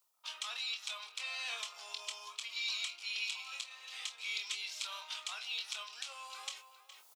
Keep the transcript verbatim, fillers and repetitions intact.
I need some L O V E. Give me some, I need some love.